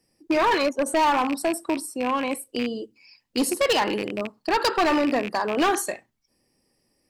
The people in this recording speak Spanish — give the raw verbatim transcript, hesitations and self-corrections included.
excursiones, o sea, vamos a excursiones y, y eso sería lindo. Creo que podemos intentarlo, no sé.